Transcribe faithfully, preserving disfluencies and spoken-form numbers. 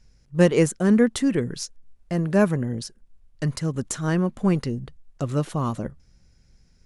but is under tutors and governors until the time appointed of the Father.